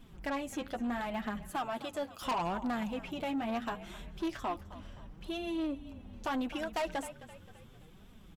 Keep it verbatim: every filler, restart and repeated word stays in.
ใกล้ชิดกับนายนะคะสามารถที่จะขอนายให้พี่ได้ไหมนะคะพี่ขอพี่ตอนนี้พี่ก็ใกล้จะ